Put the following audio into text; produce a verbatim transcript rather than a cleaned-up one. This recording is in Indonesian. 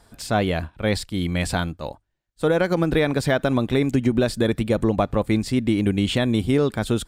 Saya Reski Mesanto. Saudara, Kementerian Kesehatan mengklaim tujuh belas dari tiga puluh empat provinsi di Indonesia nihil kasus